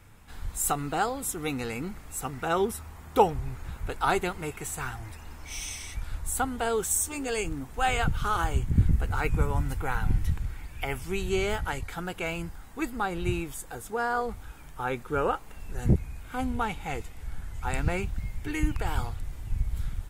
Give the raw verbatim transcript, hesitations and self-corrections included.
Some bells ring-a-ling, some bells dong, but I don't make a sound. Shh. Some bells swing-a-ling, way up high, but I grow on the ground. Every year I come again, with my leaves as well. I grow up, then hang my head. I am a bluebell.